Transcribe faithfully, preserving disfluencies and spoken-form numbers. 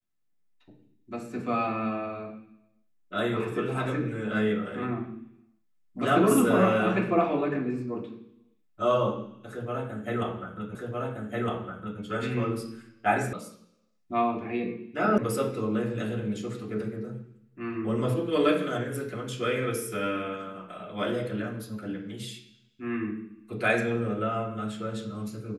بس ف ايوه، فكل حاجه حسيت. من ايوه ايوه. اه. بس لا برضو بس الفرح، اخر اه. فرح والله كان لذيذ برضو. آه، اخر مره كان حلو عامه، اخر مره كان حلو عامه، ما كانش وحش امم. خالص. العريس اصلا. اه ده حقيقة. لا اتبسطت والله في الاخر اني شفته كده كده. امم. والمفروض والله كنا هننزل كمان شويه، بس آه وقال لي هكلمك بس ما كلمنيش. امم. كنت عايز برضه اقول لها اقعد معاه شويه عشان هو مسافر